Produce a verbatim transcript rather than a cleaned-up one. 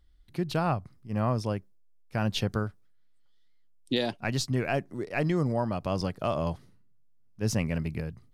good job. You know, I was like kind of chipper. Yeah. I just knew, I, I knew in warm up, I was like, uh-oh, this ain't going to be good.